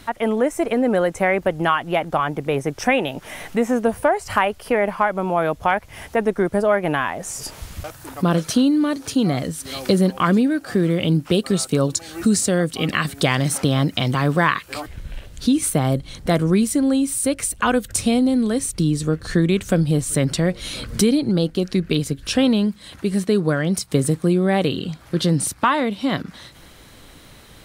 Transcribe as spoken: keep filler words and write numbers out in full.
Enlisted in the military but not yet gone to basic training. This is the first hike here at Hart Memorial Park that the group has organized. Martin Martinez is an Army recruiter in Bakersfield who served in Afghanistan and Iraq. He said that recently six out of ten enlistees recruited from his center didn't make it through basic training because they weren't physically ready, which inspired him